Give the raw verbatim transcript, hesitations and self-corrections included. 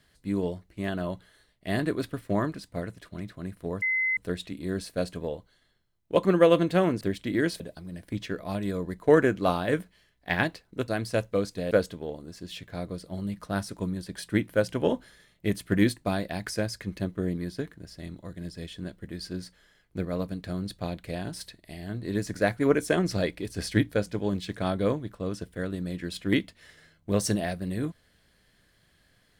Buell piano, and it was performed as part of the twenty twenty-four Thirsty Ears Festival. Welcome to Relevant Tones, Thirsty Ears. I'm going to feature audio recorded live at the I'm Seth Boustead Festival. This is Chicago's only classical music street festival. It's produced by Access Contemporary Music, the same organization that produces the Relevant Tones podcast, and it is exactly what it sounds like. It's a street festival in Chicago. We close a fairly major street, Wilson Avenue.